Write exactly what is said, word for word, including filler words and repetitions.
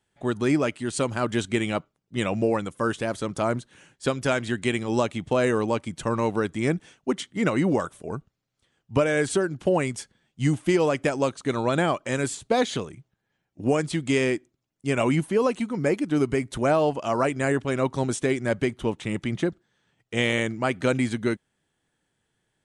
awkwardly, like you're somehow just getting up, you know, more in the first half sometimes. Sometimes you're getting a lucky play or a lucky turnover at the end, which, you know, you work for. But at a certain point, you feel like that luck's going to run out. And especially once you get, you know, you feel like you can make it through the Big twelve. Uh, right now you're playing Oklahoma State in that Big twelve championship. And Mike Gundy's a good